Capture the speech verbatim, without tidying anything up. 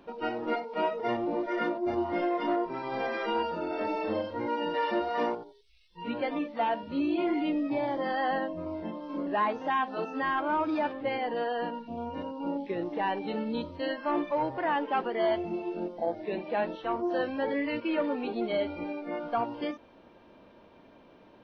Niet la ville lumière, wij s'avonds naar al die affaires. Kunt gaan genieten van opera en cabaret, of kunt gaan chanten met een leuke jonge midinette. Dat is